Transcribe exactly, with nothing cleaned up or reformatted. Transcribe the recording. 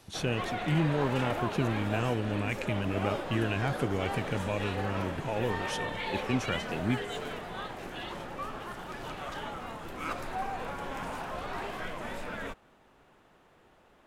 Sense, even more of an opportunity now than when I came in about a year and a half ago. I think I bought it around a dollar or so. It's interesting. We